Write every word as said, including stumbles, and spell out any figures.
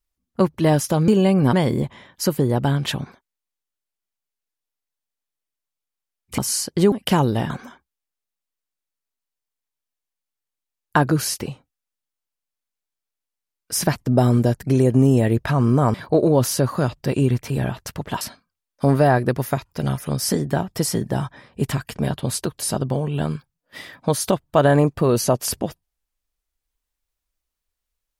Uppläst av tillägna mig, Sofia Berntsson. Tass Jo Kallen. Augusti. Svettbandet gled ner i pannan och Åse skötte irriterat på plats. Hon vägde på fötterna från sida till sida i takt med att hon studsade bollen. Hon stoppade en impuls att spotta